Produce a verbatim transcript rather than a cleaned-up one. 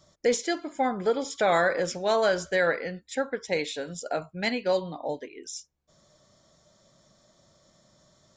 They still perform Little Star as well as their interpretations of many golden oldies.